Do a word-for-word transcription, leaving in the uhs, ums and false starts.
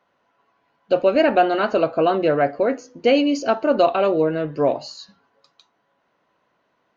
Dopo aver abbandonato la Columbia Records, Davis approdò alla Warner Bros.